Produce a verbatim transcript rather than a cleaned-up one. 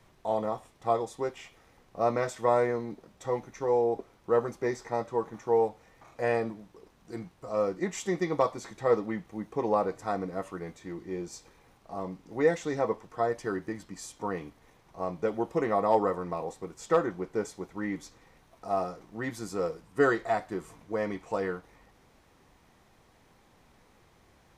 on-off toggle switch, uh, master volume, tone control, reference bass contour control, and the uh, interesting thing about this guitar that we, we put a lot of time and effort into is um, we actually have a proprietary Bigsby spring um, that we're putting on all Reverend models, but it started with this with Reeves. Uh, Reeves is a very active whammy player.